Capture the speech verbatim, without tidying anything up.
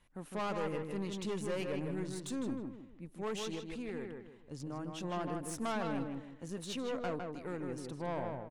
Her father had finished his egg and hers too, before she appeared, as nonchalant and smiling as if she were out the earliest of all.